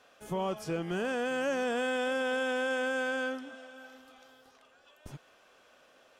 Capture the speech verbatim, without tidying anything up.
فاطمه